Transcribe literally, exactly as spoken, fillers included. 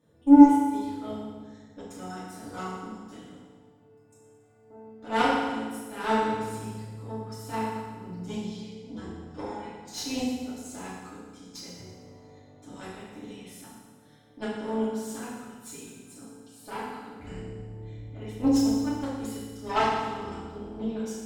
investijo готовиться лагодити. Представljam si, kako vsak vdih napolni čisto vsako tiče tvojega telesa. Napolni vsako celico, vsako dlan. Resnično, kot da bi se tvoje telo napolnilo s